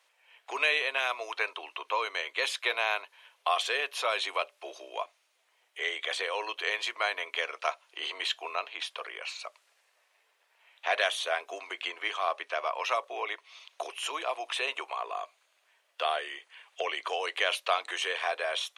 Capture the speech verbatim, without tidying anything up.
Kun ei enää muuten tultu toimeen keskenään, aseet saisivat puhua. Eikä se ollut ensimmäinen kerta ihmiskunnan historiassa. Hädässään kumpikin vihaa pitävä osapuoli kutsui avukseen Jumalaa. Tai oliko oikeastaan kyse hädästä?